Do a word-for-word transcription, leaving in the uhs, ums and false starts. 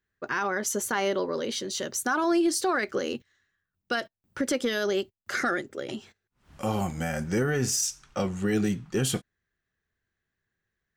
our societal relationships, not only historically, but particularly currently? Oh man, there is a really, there's a